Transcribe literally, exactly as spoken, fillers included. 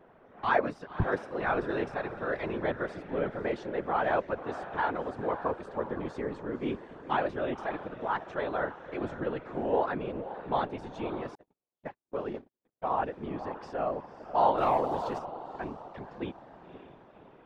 I was, personally, I was really excited for any red versus blue information they brought out, but this panel was more focused toward their new series, Ruby. I was really excited for the black trailer. It was really cool. I mean, Monty's a genius. William, God at music. So, all in all, it was just a complete